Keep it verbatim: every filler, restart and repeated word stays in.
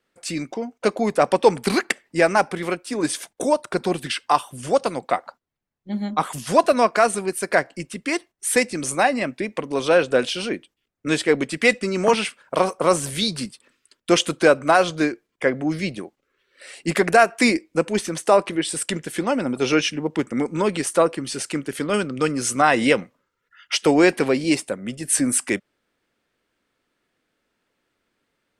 картинку какую-то, а потом дрык, и она превратилась в код, который ты говоришь, ах, вот оно как. Угу. Ах, вот оно оказывается как. И теперь с этим знанием ты продолжаешь дальше жить. То есть, как бы, теперь ты не можешь раз- развидеть то, что ты однажды, как бы, увидел. И когда ты, допустим, сталкиваешься с каким-то феноменом, это же очень любопытно, мы многие сталкиваемся с каким-то феноменом, но не знаем, что у этого есть там медицинское